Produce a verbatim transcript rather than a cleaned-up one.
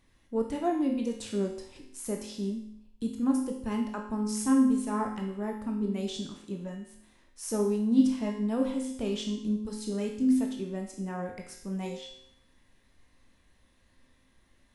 Whatever may be the truth, said he, it must depend upon some bizarre and rare combination of events, so we need have no hesitation in postulating such events in our explanation.